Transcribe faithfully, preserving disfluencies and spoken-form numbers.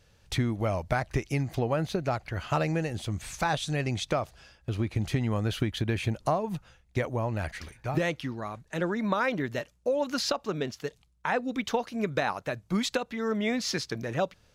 To, well, back to influenza, Doctor Honigman, and some fascinating stuff as we continue on this week's edition of Get Well Naturally. Doc? Thank you, Rob. And a reminder that all of the supplements that I will be talking about that boost up your immune system, that help